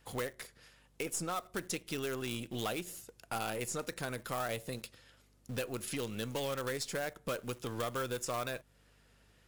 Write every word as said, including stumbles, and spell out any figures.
quick. It's not particularly lithe. Uh, it's not the kind of car I think that would feel nimble on a racetrack, but with the rubber that's on it,